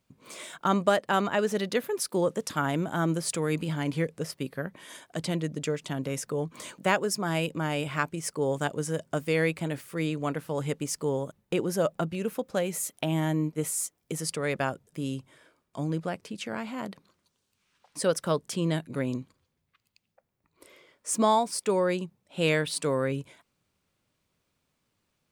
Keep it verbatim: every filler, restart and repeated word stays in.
Um, but um, I was at a different school at the time. Um, the story behind here, the speaker attended the Georgetown Day School. That was my my happy school. That was a, a very kind of free, wonderful hippie school. It was a, a beautiful place, and this is a story about the only black teacher I had. So it's called Tina Green. Small story, hair story.